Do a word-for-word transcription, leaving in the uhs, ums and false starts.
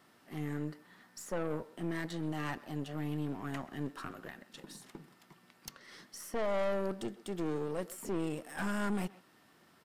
And so imagine that and geranium oil and pomegranate juice. So, do, do, do, let's see. Um, I